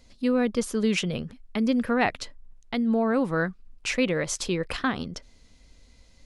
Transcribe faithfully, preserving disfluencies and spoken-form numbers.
You are disillusioning and incorrect, and moreover, traitorous to your kind.